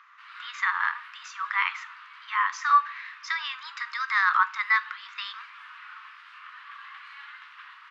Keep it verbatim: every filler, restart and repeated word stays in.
This uh this yoga ex yeah, so so you need to do the alternate breathing.